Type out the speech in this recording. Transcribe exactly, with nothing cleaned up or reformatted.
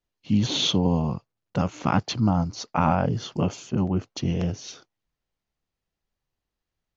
He saw that Fatiman's eyes were filled with tears.